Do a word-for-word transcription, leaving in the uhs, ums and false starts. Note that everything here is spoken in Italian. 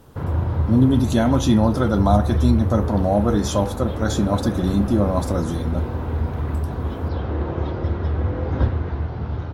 Non dimentichiamoci inoltre del marketing per promuovere il software presso i nostri clienti o la nostra azienda.